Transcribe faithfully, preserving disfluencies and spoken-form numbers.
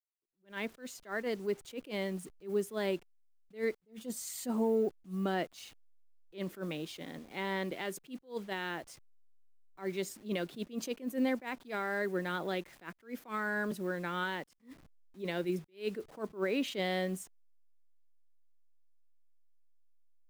when I first started with chickens, it was like there there's just so much information. And as people that are just, you know, keeping chickens in their backyard, we're not like factory farms, we're not, you know, these big corporations.